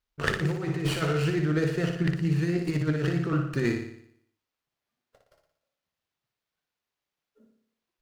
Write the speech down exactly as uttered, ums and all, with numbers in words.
prévôt était chargé de les faire cultiver et de les récolter.